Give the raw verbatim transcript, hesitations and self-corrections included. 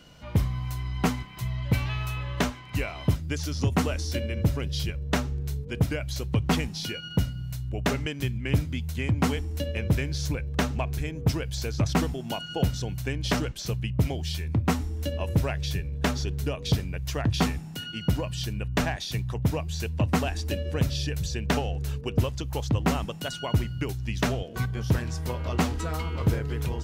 Yeah, this is a lesson in friendship, the depths of a kinship, where women and men begin with and then slip. My pen drips as I scribble my thoughts on thin strips of emotion, a fraction, seduction, attraction, eruption of passion corrupts if everlasting friendships involved. Would love to cross the line, but that's why we built these walls. We've been friends for a long time, a very close